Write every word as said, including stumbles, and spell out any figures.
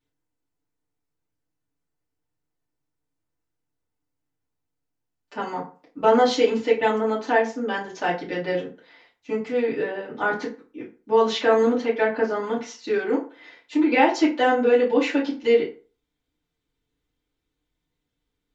Tamam. Bana şey Instagram'dan atarsın, ben de takip ederim. Çünkü e, artık bu alışkanlığımı tekrar kazanmak istiyorum. Çünkü gerçekten böyle boş vakitleri